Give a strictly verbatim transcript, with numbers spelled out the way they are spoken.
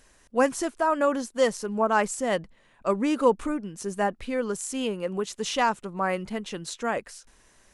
Whence if thou notest this and what I said, a regal prudence is that peerless seeing in which the shaft of my intention strikes.